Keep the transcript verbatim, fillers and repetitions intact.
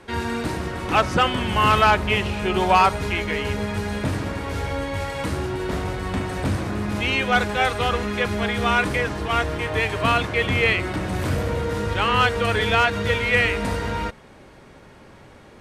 असम माला की शुरुआत की गई है। टी वर्कर्स और उनके परिवार के स्वास्थ्य की देखभाल के लिए, जांच और इलाज के लिए